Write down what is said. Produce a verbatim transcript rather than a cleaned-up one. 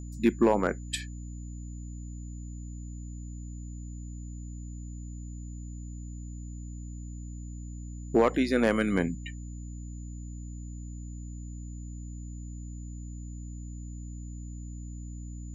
diplomat. What is an amendment?